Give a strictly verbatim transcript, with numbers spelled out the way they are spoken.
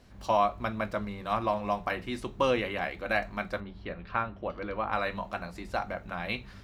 พอมันมันจะมีเนาะลองลองไปที่ซูเปอร์ใหญ่ๆก็ได้มันจะมีเขียนข้างขวดไว้เลยว่าอะไรเหมาะกับหนังศีรษะแบบไหน